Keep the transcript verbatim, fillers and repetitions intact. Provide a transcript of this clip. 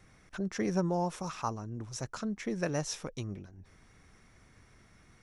Country the more for Holland was a country the less for England.